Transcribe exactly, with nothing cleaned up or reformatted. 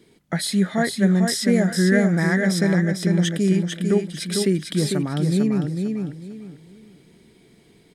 Og sige højt, hvad man ser, hører og mærker, selvom at det måske ikke logisk set giver så meget mening.